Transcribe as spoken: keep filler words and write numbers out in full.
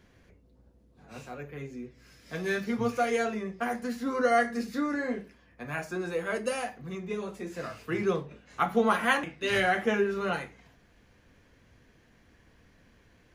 That sounded crazy. And then people start yelling, act the shooter, act the shooter. And as soon as they heard that, me and Diego tasted our freedom. I put my hand right there. I could have just went like,